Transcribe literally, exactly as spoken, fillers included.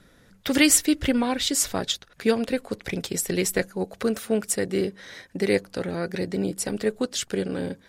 Tu vrei să fii primar și să faci tu. Că eu am trecut prin chestiile astea, că ocupând funcția de director a grădiniței, am trecut și prin